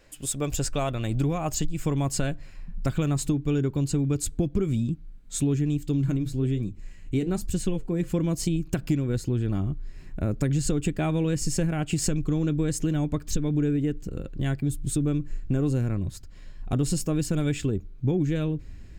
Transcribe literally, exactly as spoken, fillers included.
způsobem přeskládaný. Druhá a třetí formace takhle nastoupily dokonce vůbec poprvé složený v tom daném složení. Jedna z přesilovkových formací taky nově složená, takže se očekávalo, jestli se hráči semknou, nebo jestli naopak třeba bude vidět nějakým způsobem nerozehranost. A do sestavy se nevešli. Bohužel